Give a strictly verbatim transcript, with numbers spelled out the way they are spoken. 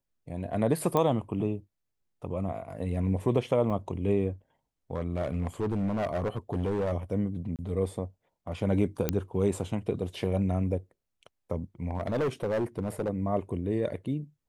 يعني انا لسه طالع من الكليه. طب انا يعني المفروض اشتغل مع الكليه، ولا المفروض ان انا اروح الكليه واهتم بالدراسه عشان اجيب تقدير كويس عشان تقدر تشغلني عندك؟ طب ما هو انا لو اشتغلت مثلا مع الكليه اكيد